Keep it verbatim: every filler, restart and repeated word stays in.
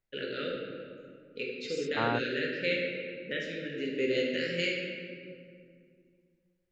लगाओ, एक छोटा सात बालक है, दसवीं मंजिल पे रहता है।